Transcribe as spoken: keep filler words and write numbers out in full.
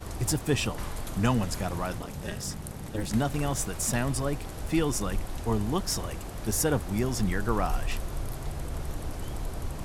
It's official. No one's got a ride like this. There's nothing else that sounds like, feels like, or looks like the set of wheels in your garage.